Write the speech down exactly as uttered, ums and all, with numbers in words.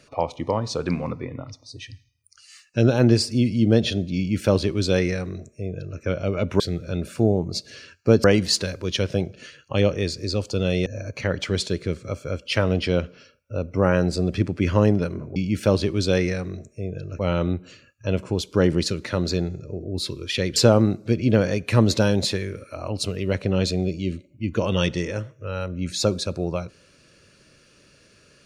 passed you by. So I didn't want to be in that position. And and as you, you mentioned, you, you felt it was a um, you know like a, a break and, and forms, but brave step, which I think is is often a, a characteristic of of, of challenger uh, brands and the people behind them. You felt it was a um, you know like, um, and of course bravery sort of comes in all sorts of shapes. Um, but you know it comes down to ultimately recognizing that you've you've got an idea, um, you've soaked up all that